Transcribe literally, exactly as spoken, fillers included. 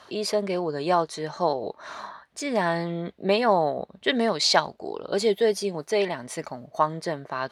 医生给我的药之后，竟然没有就没有效果了，而且最近我这一两次恐慌症发